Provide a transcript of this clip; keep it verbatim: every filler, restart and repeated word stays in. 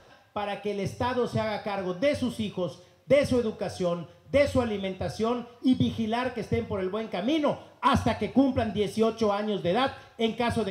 para que el Estado se haga cargo de sus hijos, de su educación, de su alimentación y vigilar que estén por el buen camino hasta que cumplan dieciocho años de edad en caso de